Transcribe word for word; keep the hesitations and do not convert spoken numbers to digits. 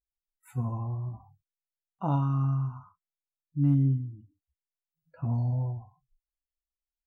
佛阿弥陀